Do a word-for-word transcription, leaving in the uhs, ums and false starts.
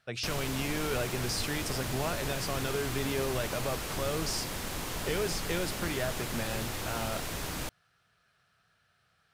like showing you like in the streets. I was like, what? And then I saw another video like of up close. It was it was pretty epic, man. Uh,